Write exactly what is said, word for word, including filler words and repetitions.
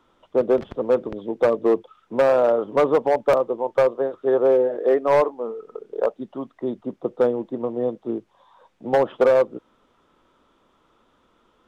dependentes também dos resultados de outros. Mas, mas a vontade, a vontade de vencer é, é enorme. A atitude que a equipa tem ultimamente demonstrado